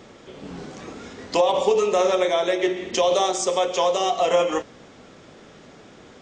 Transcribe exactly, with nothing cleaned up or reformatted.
तो आप खुद अंदाजा लगा लें कि चौदह सवा चौदह अरब